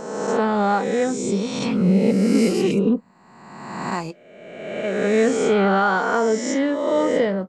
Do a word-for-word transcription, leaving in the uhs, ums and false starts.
私は、あの、中高生の